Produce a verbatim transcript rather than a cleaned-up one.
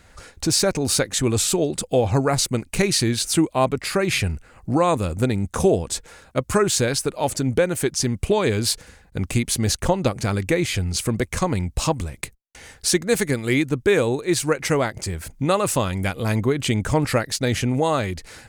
to settle sexual assault or harassment cases through arbitration rather than in court, a process that often benefits employers and keeps misconduct allegations from becoming public. Significantly, the bill is retroactive, nullifying that language in contracts nationwide,